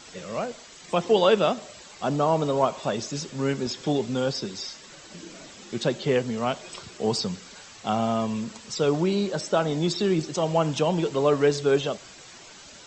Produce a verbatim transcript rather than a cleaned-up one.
Yeah, all right? If I fall over, I know I'm in the right place. This room is full of nurses who take care of me, right? Awesome. Um, so we are starting a new series. It's on First John. We've got the low-res version up.